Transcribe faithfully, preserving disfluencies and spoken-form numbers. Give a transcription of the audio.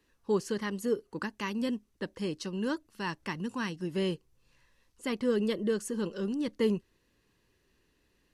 hồ sơ tham dự của các cá nhân, tập thể trong nước và cả nước ngoài gửi về. Giải thưởng nhận được sự hưởng ứng nhiệt tình.